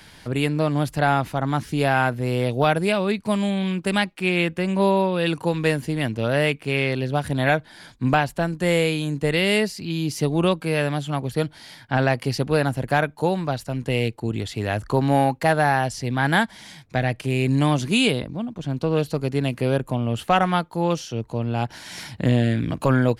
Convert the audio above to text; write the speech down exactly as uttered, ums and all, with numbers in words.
Abriendo nuestra farmacia de guardia, hoy con un tema que tengo el convencimiento de que les va a generar bastante interés y seguro que además es una cuestión a la que se pueden acercar con bastante curiosidad. Como cada semana, para que nos guíe, bueno, pues en todo esto que tiene que ver con los fármacos, con la, eh, con lo